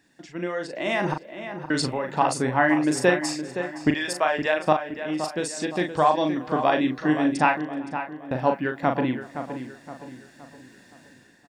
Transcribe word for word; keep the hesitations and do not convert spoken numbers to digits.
Entrepreneurs and hunters avoid costly hiring mistakes. We do this by identifying a specific problem and providing proven tactics to help your company.